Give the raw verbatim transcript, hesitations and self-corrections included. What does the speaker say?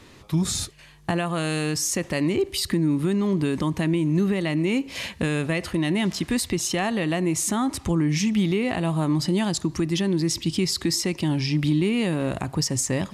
tous ? Alors, euh, cette année, puisque nous venons de, d'entamer une nouvelle année, euh, va être une année un petit peu spéciale, l'année sainte pour le jubilé. Alors, euh, Monseigneur, est-ce que vous pouvez déjà nous expliquer ce que c'est qu'un jubilé, euh, à quoi ça sert ?